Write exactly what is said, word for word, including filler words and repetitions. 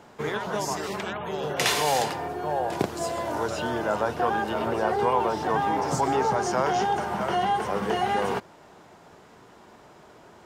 Voici la vainqueur des éliminatoires, vainqueur du premier passage avec... Euh